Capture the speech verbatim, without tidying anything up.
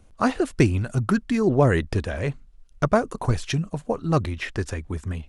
I have been a good deal worried today about the question of what luggage to take with me.